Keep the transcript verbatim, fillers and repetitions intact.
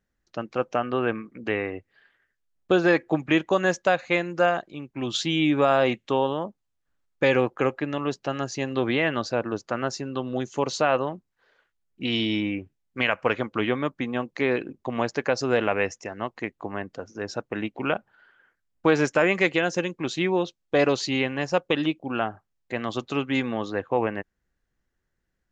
Están tratando de, de, pues de cumplir con esta agenda inclusiva y todo, pero creo que no lo están haciendo bien, o sea, lo están haciendo muy forzado. Y mira, por ejemplo, yo mi opinión que, como este caso de La Bestia, ¿no? Que comentas de esa película, pues está bien que quieran ser inclusivos, pero si en esa película que nosotros vimos de jóvenes